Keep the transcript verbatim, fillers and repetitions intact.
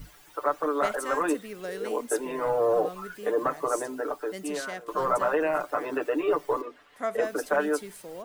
rato en, la, en la provincia. Hemos tenido en el marco también de la ofensiva agroganadera, también detenidos con empresarios